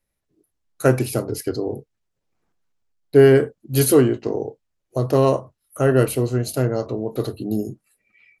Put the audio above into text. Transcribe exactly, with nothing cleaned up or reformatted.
帰ってきたんですけど、で、実を言うと、また海外挑戦したいなと思った時に、